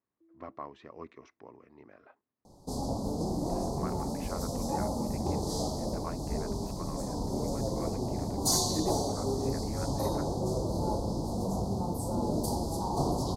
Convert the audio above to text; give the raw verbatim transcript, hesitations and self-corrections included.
Vapaus- ja oikeuspuolueen nimellä. Marwan Bishara toteaa kuitenkin, että vaikkeivät uskonnolliset puolueet allekirjoita kaikkia demokraattisia ihanteita,